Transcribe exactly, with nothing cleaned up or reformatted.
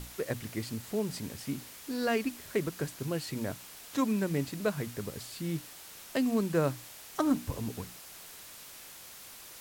application form-sing asi lairik haiba customer-singna chumna mention ba haitaba asi aingonda angakpa ama oi.